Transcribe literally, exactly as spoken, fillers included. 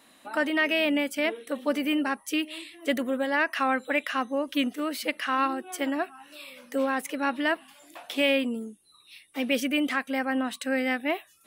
কদিন আগে এনেছে, তো প্রতিদিন ভাবছি যে দুপুরবেলা খাওয়ার পরে খাবো, কিন্তু সে খাওয়া হচ্ছে না। তো আজকে ভাবলাম খেয়েই নিই, তাই বেশি দিন থাকলে আবার নষ্ট হয়ে যাবে।